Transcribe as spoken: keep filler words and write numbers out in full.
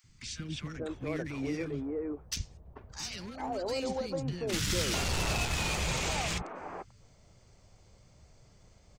Some sort of queer to you. Hey, I wonder what these things do.